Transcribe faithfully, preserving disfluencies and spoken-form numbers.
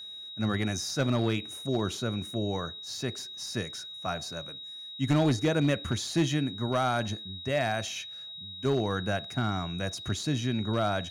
The number again is seven oh eight, four seven four, six six five seven. You can always get them at precision garage dash door dot com. That's precision garage